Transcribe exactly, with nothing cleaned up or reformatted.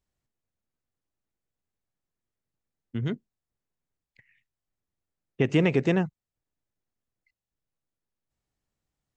Ujú. ¿Qué tiene? ¿Qué tiene?